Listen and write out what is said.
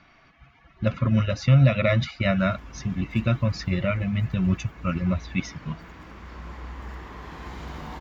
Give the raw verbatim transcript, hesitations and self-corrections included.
La formulación lagrangiana simplifica considerablemente muchos problemas físicos.